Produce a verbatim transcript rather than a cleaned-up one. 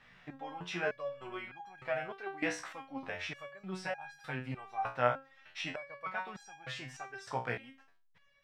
din poruncile Domnului, lucruri care nu trebuiesc făcute și făcându-se astfel vinovată, și dacă păcatul săvârșit s-a descoperit,